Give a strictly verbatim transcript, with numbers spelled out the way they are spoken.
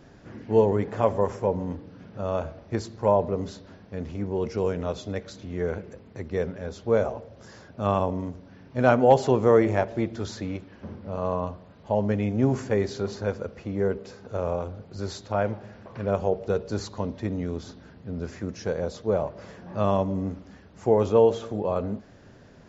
will recover from uh, his problems, and he will join us next year again as well. Um, and I'm also very happy to see uh, how many new faces have appeared uh, this time, and I hope that this continues in the future as well. Um, for those who are